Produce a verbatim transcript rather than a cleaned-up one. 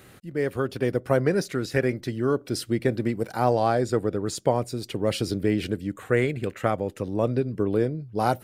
You may have heard today the Prime Minister is heading to Europe this weekend to meet with allies over the responses to Russia's invasion of Ukraine. He'll travel to London, Berlin, Latvia,